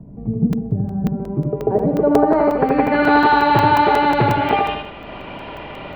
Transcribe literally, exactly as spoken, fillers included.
अज तुम